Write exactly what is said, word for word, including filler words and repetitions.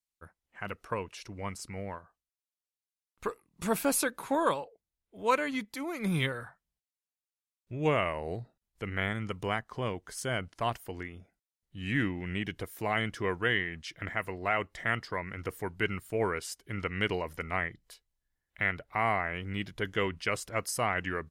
had approached once more. Pro- Professor Quirrell, what are you doing here? Well, the man in the black cloak said thoughtfully, you needed to fly into a rage and have a loud tantrum in the Forbidden Forest in the middle of the night. And I needed to go just outside your